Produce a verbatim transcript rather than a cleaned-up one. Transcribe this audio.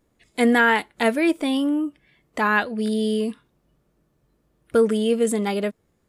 And that everything that we believe is a negative